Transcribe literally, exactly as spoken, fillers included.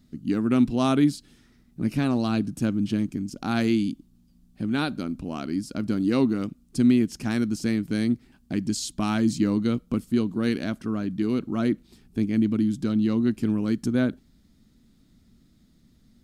Like, you ever done Pilates? And I kind of lied to Tevin Jenkins. I have not done Pilates. I've done yoga. To me, it's kind of the same thing. I despise yoga, but feel great after I do it, right? I think anybody who's done yoga can relate to that.